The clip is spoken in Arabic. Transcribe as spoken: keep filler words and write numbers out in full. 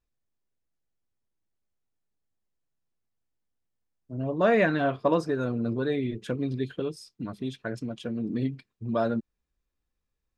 انا والله يعني خلاص كده بالنسبه لي تشامبيونز ليج خلص، ما فيش حاجه اسمها تشامبيونز ليج بعد.